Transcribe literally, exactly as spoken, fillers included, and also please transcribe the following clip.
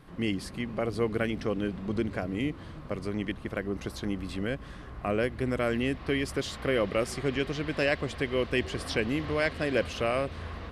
miejski, bardzo ograniczony budynkami, bardzo niewielki fragment przestrzeni widzimy, ale generalnie to jest też krajobraz i chodzi o to, żeby ta jakość tego, tej przestrzeni była jak najlepsza.